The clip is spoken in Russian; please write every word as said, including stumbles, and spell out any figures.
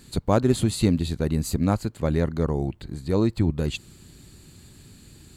по адресу семьдесят один семнадцать Валерго Роуд. Сделайте удачно.